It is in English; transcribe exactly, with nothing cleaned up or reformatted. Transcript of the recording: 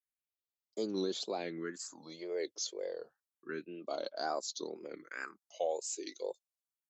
English language lyrics were written by Al Stillman and Paul Siegel.